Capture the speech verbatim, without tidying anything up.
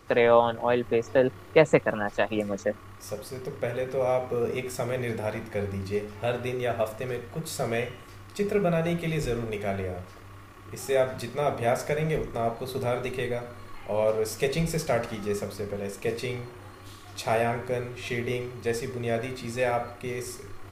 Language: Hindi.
क्रेयॉन, ऑयल पेस्टल कैसे करना चाहिए मुझे? सबसे तो पहले तो आप एक समय निर्धारित कर दीजिए, हर दिन या हफ्ते में कुछ समय चित्र बनाने के लिए ज़रूर निकालें आप। इससे आप जितना अभ्यास करेंगे उतना आपको सुधार दिखेगा। और स्केचिंग से स्टार्ट कीजिए सबसे पहले। स्केचिंग, छायांकन, शेडिंग जैसी बुनियादी चीज़ें आपके